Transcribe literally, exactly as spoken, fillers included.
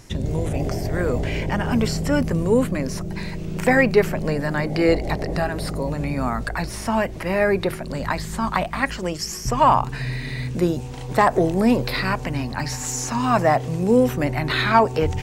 moving through, and I understood the movements very differently than I did at the Dunham School in New York. I saw it very differently. I saw, I actually saw the, that link happening. I saw that movement and how it